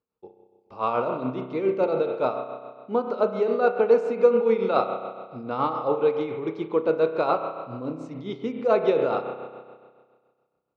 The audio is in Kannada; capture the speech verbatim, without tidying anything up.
ಬಹಳ ಮಂದಿ ಕೇಳ್ತಾರದಕ್ಕ, ಮತ್ ಅದ್ ಎಲ್ಲಾ ಕಡೆ ಸಿಗಂಗೂ ಇಲ್ಲ. ನಾ ಅವ್ರಗಿ ಹುಡುಕಿ ಕೊಟ್ಟದಕ್ಕ ಮನ್ಸಿಗಿ ಹಿಗ್ಗಾಗ್ಯದ.